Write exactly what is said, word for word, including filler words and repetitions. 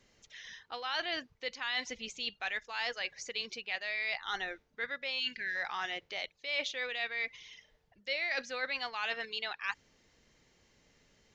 A lot of the times if you see butterflies like sitting together on a riverbank or on a dead fish or whatever, they're absorbing a lot of amino acids